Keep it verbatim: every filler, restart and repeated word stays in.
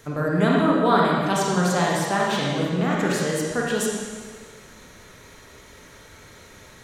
Number, number one in customer satisfaction with mattresses purchased